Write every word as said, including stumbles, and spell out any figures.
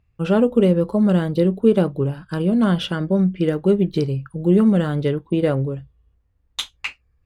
Omujo arikureebeka omu rangi erikwiragura ariyo nashamba omupiira gw'ebigyere oguri omu rangi erikwiragura.